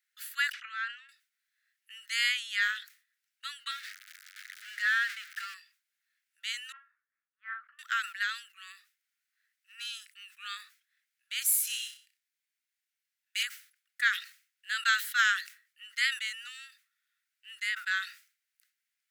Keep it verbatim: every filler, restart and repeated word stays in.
Fuek lo anu nde ya bongbong nga dekan benu ya kun ambla nglon ni nglon besi beka number fa nde benu nde ba